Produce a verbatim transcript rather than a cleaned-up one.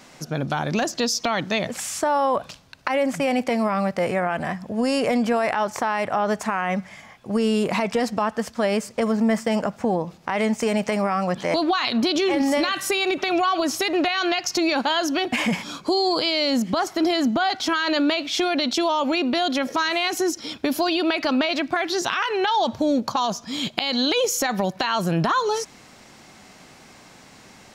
husband about it. Let's just start there. So I didn't see anything wrong with it, Your Honor. We enjoy outside all the time. We had just bought this place. It was missing a pool. I didn't see anything wrong with it. Well, why? Did you then, not see anything wrong with sitting down next to your husband who is busting his butt trying to make sure that you all rebuild your finances before you make a major purchase? I know a pool costs at least several thousand dollars.